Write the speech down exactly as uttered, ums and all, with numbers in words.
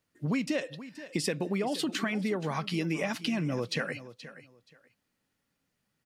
We did. We did. He said, but we he also said, trained we also the Iraqi and the Afghan military. military.